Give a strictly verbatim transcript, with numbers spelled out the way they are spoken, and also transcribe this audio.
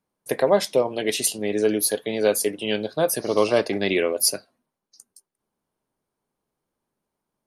такова, что многочисленные резолюции Организации Объединенных Наций продолжают игнорироваться.